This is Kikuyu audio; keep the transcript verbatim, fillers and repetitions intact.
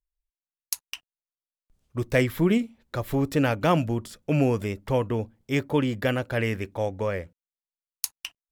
Ruta iburi, kabuti na gumboots umuthi tondu ikuringana kari thi kongoe.